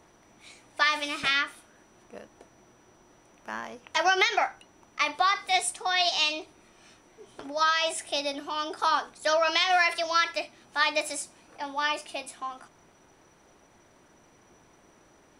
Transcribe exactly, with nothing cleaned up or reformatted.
Five and a half. Good. Bye. And remember, I bought this toy in Wise Kid in Hong Kong. So remember, if you want to buy this in Wise Kids Hong Kong.